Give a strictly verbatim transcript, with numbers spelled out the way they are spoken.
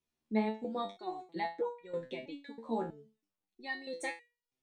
แม่ผู้มอบกอดและปลอบโยนแก่เด็กทุกคนยามิลแจ็ค